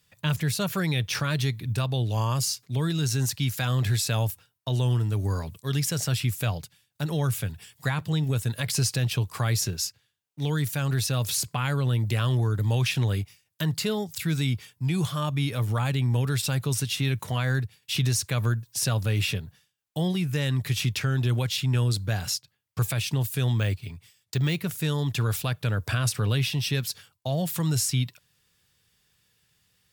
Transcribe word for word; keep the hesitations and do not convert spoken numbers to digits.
After suffering a tragic double loss, Lori Lazinski found herself alone in the world, or at least that's how she felt, an orphan, grappling with an existential crisis. Lori found herself spiraling downward emotionally until, through the new hobby of riding motorcycles that she had acquired, she discovered salvation. Only then could she turn to what she knows best, professional filmmaking, to make a film to reflect on her past relationships, all from the seat